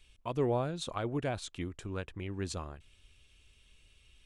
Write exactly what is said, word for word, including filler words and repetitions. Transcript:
Otherwise, I would ask you to let me resign.